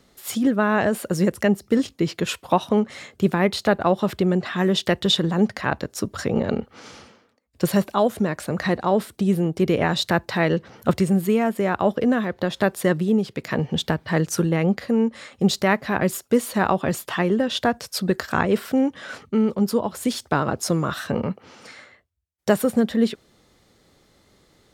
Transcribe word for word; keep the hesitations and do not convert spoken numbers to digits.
Ziel war es, also jetzt ganz bildlich gesprochen, die Waldstadt auch auf die mentale städtische Landkarte zu bringen. Das heißt, Aufmerksamkeit auf diesen D D R-Stadtteil, auf diesen sehr, sehr auch innerhalb der Stadt sehr wenig bekannten Stadtteil zu lenken, ihn stärker als bisher auch als Teil der Stadt zu begreifen und so auch sichtbarer zu machen. Das ist natürlich